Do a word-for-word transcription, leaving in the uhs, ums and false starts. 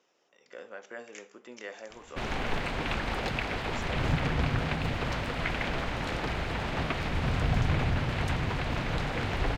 because my parents have been putting their high hopes on me.